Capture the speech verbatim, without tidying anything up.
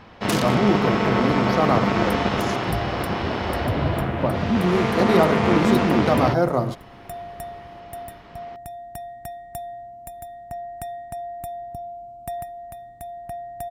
ja muutoin minun sanat. Elialle tuli sitten tämä Herran